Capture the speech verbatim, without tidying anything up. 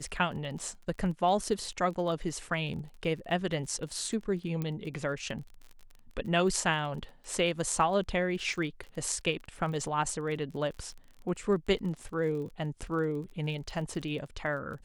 His countenance, the convulsive struggle of his frame, gave evidence of superhuman exertion. But no sound, save a solitary shriek, escaped from his lacerated lips, which were bitten through and through in the intensity of terror.